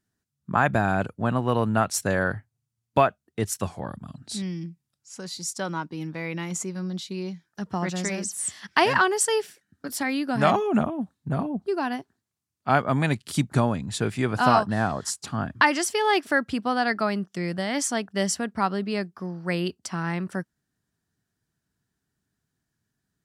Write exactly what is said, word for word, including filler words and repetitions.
My bad. Went a little nuts there, but it's the hormones. Mm. So she's still not being very nice even when she apologizes. Retreats. I and, honestly, f- sorry, you go ahead. No, no, no. You got it. I, I'm going to keep going. So if you have a thought oh, now, it's time. I just feel like for people that are going through this, like this would probably be a great time for